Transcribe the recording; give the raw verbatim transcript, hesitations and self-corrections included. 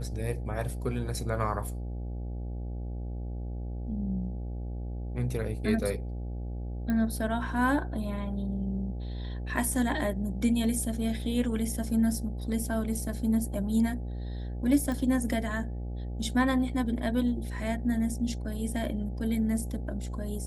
بس دايرة معارف كل الناس اللي انا اعرفها. مم. انت رايك ايه انا بس... طيب؟ انا بصراحة يعني حاسة لا، ان الدنيا لسه فيها خير، ولسه في ناس مخلصة، ولسه في ناس امينة، ولسه في ناس جدعة. مش معنى ان احنا بنقابل في حياتنا ناس مش كويسة ان كل الناس تبقى مش كويسة.